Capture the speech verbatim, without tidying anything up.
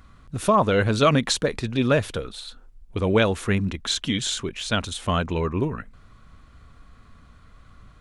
The father has unexpectedly left us, with a well-framed excuse which satisfied Lord Loring.